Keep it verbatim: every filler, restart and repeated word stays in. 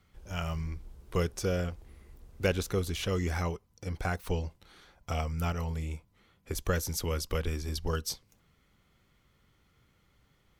Um, but uh, that just goes to show you how impactful um, not only his presence was, but his, his words.